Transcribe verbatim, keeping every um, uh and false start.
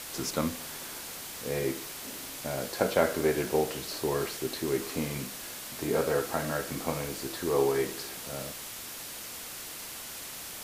system, a uh, touch-activated voltage source, the two eighteen. The other primary component is the two oh eight uh,